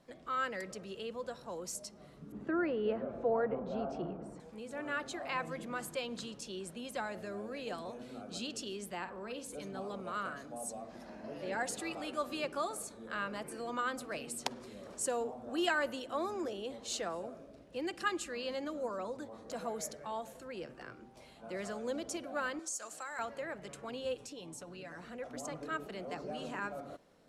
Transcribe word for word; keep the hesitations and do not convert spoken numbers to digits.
Honored to be able to host three Ford G Ts. These are not your average Mustang G Ts. These are the real G Ts that race in the Le Mans. They are street legal vehicles. Um, that's the Le Mans race. So we are the only show in the country and in the world to host all three of them. There is a limited run so far out there of the twenty eighteen, so we are one hundred percent confident that we have